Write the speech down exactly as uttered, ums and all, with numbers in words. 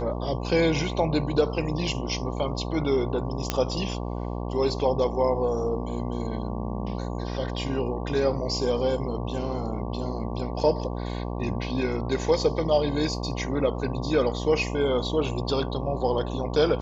Ouais, après, juste en début d'après-midi, je me, je me fais un petit peu de- d'administratif, tu vois, histoire d'avoir euh, mes, mes- mes- mes factures au clair, mon C R M bien, bien, bien propre. Et puis, euh, des fois, ça peut m'arriver, si tu veux, l'après-midi. Alors, soit je fais, euh, soit je vais directement voir la clientèle,